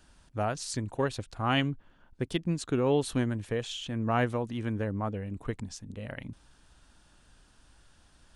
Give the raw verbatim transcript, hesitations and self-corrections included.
Thus, in course of time, the kittens could all swim and fish and rivaled even their mother in quickness and daring.